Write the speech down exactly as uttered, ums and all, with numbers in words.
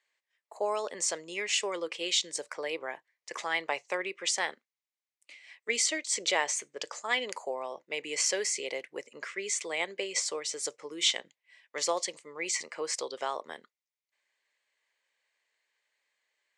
Coral in some near-shore locations of Calabria declined by thirty percent. Research suggests that the decline in coral may be associated with increased land-based sources of pollution resulting from recent coastal development.